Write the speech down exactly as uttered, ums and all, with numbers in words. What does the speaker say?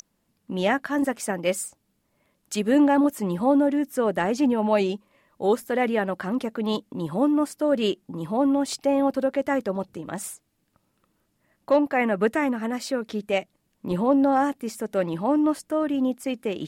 宮神崎さんです。自分が持つ日本のルーツを大事に思い、オーストラリアの観客に日本のストーリー、日本の視点を届けたいと思っています。今回の舞台の話を聞いて、日本のアーティストと日本のストーリーについて一